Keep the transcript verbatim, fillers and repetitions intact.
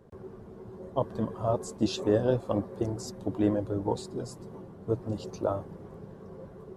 Ob dem Arzt die Schwere von Pinks Problemen bewusst ist, wird nicht klar.